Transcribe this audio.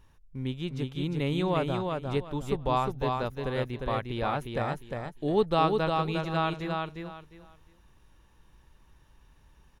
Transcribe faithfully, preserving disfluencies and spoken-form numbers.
मिगी यकीन नेईं होआ दा जे तुस बास दे दफतरै दी पार्टी आस्तै ओह् दागदार कमीज ला 'रदे ओ।